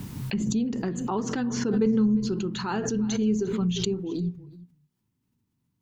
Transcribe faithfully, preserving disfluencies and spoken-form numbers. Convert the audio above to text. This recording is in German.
Es dient als Ausgangsverbindung zur Totalsynthese von Steroiden.